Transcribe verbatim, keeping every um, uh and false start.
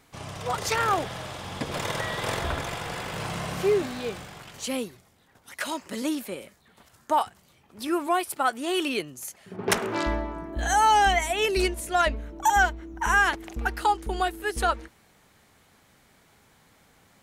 Watch out! Phew, you. Jay, I can't believe it. But you were right about the aliens. Uh, alien slime! Uh, ah! I can't pull my foot up.